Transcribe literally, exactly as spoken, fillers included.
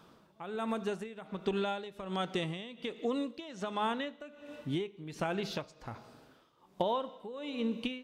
अल्लामा जज़री रहमतुल्लाह अलैह फरमाते हैं कि उनके ज़माने तक ये एक मिसाली शख्स था और कोई इनकी